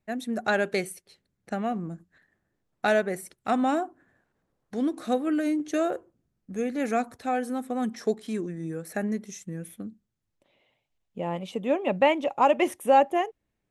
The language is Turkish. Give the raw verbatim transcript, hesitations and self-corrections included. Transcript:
Şimdi arabesk, tamam mı? Arabesk ama bunu coverlayınca böyle rock tarzına falan çok iyi uyuyor. Sen ne düşünüyorsun? Yani işte diyorum ya, bence arabesk zaten